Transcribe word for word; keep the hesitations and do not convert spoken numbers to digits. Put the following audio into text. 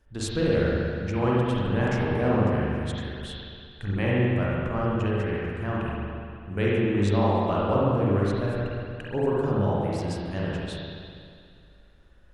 Despair, joined to the natural gallantry of these troops, commanded by the prime gentry of the county, made them resolve by one vigorous effort to overcome all these disadvantages.